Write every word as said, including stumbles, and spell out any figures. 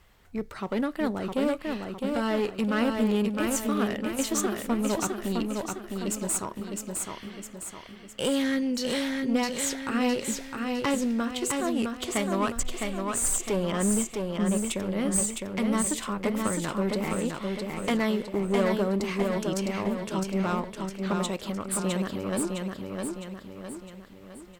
You're probably not gonna You're like it, not gonna like it, but like in my it, opinion, in my it's opinion, fun. It's, it's just fun. like a fun little it's upbeat, fun little upbeat Christmas song, Christmas song, Christmas song. And, and next, next, I, as much as, as I much cannot, cannot stand, stand Nick Jonas, Nick Jonas, and that's a topic for another day, for another day. And I will and I go into heavy detail talking about how much I cannot stand that man.